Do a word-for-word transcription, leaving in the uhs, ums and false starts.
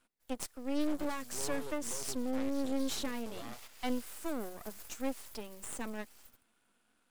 its green-black surface smooth and shiny, and full of drifting summer